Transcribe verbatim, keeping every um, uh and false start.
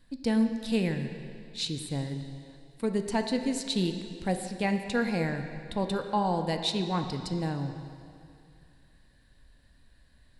"I don't care," she said, for the touch of his cheek pressed against her hair told her all that she wanted to know.